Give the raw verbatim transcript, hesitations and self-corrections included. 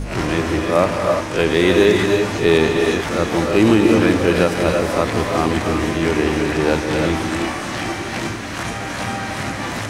prevede che è stato un primo intervento è già stato fatto tramite un invio dei dati